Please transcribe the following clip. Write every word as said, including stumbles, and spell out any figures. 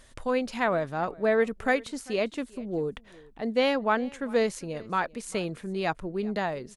point, however, where it approaches the edge of the wood, and there one traversing it might be seen from the upper windows.